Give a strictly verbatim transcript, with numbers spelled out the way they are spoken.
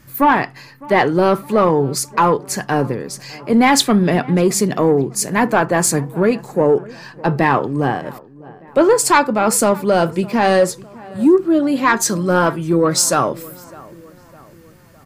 front that love flows out to others. And that's from Mason Oates. And I thought that's a great quote about love. But let's talk about self-love, because you really have to love yourself.